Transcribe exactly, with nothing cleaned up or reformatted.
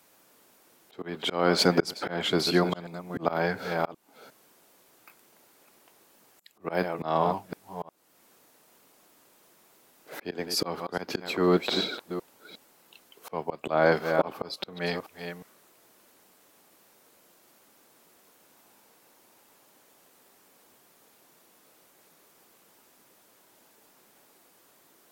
to rejoice in this precious human life right now, feelings of gratitude for what life offers to me.